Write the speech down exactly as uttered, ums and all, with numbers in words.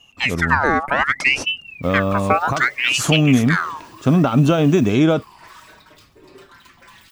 여러분. 어, 각송님, 저는 남자인데 네일 아트